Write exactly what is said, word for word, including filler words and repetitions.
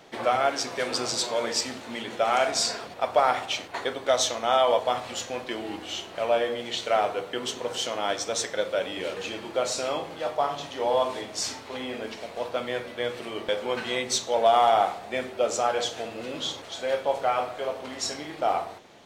E temos as escolas cívico-militares. A parte educacional, a parte dos conteúdos, ela é ministrada pelos profissionais da Secretaria de Educação, e a parte de ordem, disciplina, de comportamento dentro do ambiente escolar, dentro das áreas comuns, isso é tocado pela Polícia Militar.